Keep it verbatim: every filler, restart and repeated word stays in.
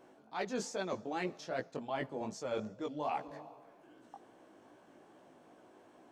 I just sent a blank check to Michael and said, good luck.